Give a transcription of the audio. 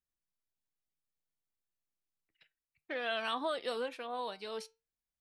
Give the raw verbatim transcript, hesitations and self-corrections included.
是，然后有的时候我就